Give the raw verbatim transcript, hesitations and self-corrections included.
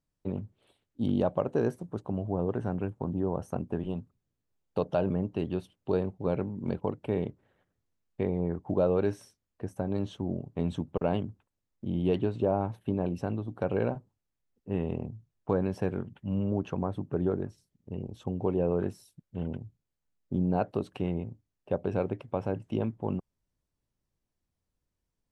tienen. Y aparte de esto, pues como jugadores han respondido bastante bien. Totalmente, ellos pueden jugar mejor que, que jugadores que están en su, en su prime. Y ellos ya finalizando su carrera, eh, pueden ser mucho más superiores. Eh, son goleadores eh, innatos que, que a pesar de que pasa el tiempo,